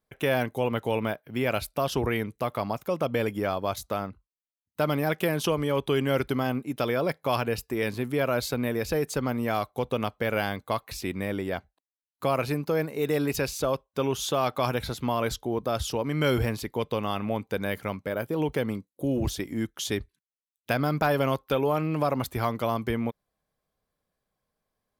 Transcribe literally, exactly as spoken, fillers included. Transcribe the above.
tärkeään kolme kolme vierastasuriin takamatkalta Belgiaa vastaan. Tämän jälkeen Suomi joutui nöyrtymään Italialle kahdesti, ensin vieraissa neljä seitsemän ja kotona perään kaksi neljä. Karsintojen edellisessä ottelussa kahdeksas maaliskuuta Suomi möyhensi kotonaan Montenegron peräti lukemin kuusi yksi. Tämän päivän ottelu on varmasti hankalampi, mutta